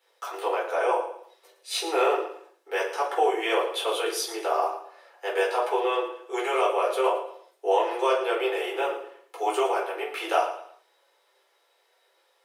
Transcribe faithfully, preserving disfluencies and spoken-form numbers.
감동할까요? 신은 메타포 위에 얹혀져 있습니다. 메타포는 은유라고 하죠. 원관념인 A는 보조관념인 B다.